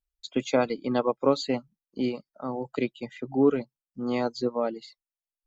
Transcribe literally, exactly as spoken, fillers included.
стучали и на вопросы и окрики Фигуры не отзывались.